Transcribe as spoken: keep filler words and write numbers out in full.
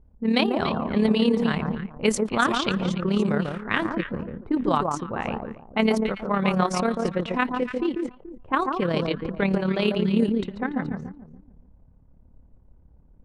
The male, in the meantime, is flashing his gleamer frantically two blocks away, and is performing all sorts of attractive feats, calculated to bring the lady mute to terms.